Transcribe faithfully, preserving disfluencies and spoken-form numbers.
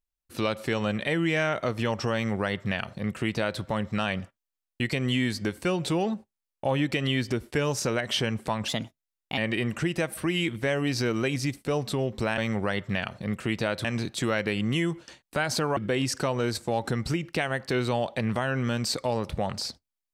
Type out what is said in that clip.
Flood fill an area of your drawing right now in Krita two point nine. You can use the fill tool, or you can use the fill selection function. And in Krita three, there is a lazy fill tool playing right now in Krita two, and to add a new, faster base colors for complete characters or environments all at once.